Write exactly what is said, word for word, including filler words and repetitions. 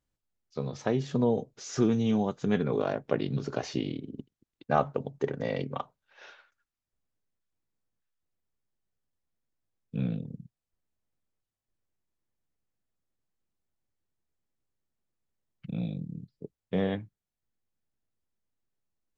その最初の数人を集めるのがやっぱり難しいなと思ってるね、今。うん。うん。ね。